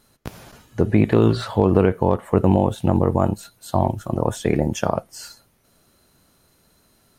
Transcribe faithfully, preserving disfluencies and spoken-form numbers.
The Beatles hold the record for the most number one songs on the Australian charts.